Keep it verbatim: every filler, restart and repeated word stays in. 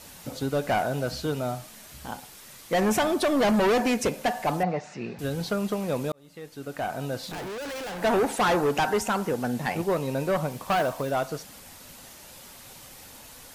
值得感恩的事呢？啊，人生中有冇一啲值得感恩嘅事？人生中有沒有一些值得感恩的事？如果你能夠好快回答呢三條問題，如果你能夠很快地回答這